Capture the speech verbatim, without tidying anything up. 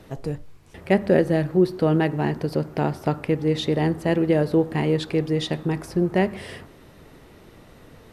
kétezer-húsztól megváltozott a szakképzési rendszer, ugye az ó ká és képzések megszűntek,